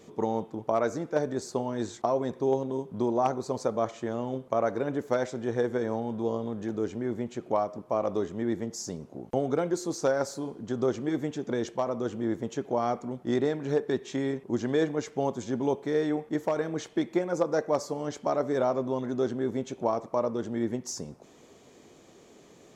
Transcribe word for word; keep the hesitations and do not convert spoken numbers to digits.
pronto para as interdições ao entorno do Largo São Sebastião para a grande festa de Réveillon do ano de dois mil e vinte e quatro para dois mil e vinte e cinco. Com o grande sucesso de dois mil e vinte e três para dois mil e vinte e quatro, iremos repetir os mesmos pontos de bloqueio e faremos pequenas adequações para a virada do ano de dois mil e vinte e quatro para dois mil e vinte e cinco.